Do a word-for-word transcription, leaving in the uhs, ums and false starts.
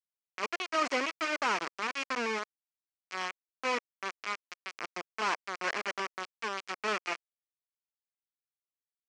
Nobody knows anything about it, not even the uh,